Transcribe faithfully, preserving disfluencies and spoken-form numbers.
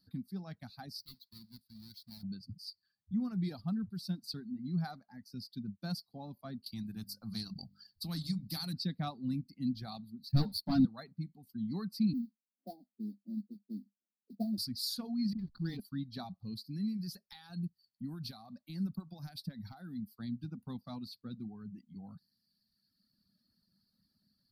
can feel like a high-stakes wager for your small business. You want to be one hundred percent certain that you have access to the best qualified candidates available. That's why you got to check out LinkedIn Jobs, which helps find the right people for your team faster and for free. It's honestly so easy to create a free job post, and then you just add your job and the purple hashtag hiring frame to the profile to spread the word that you're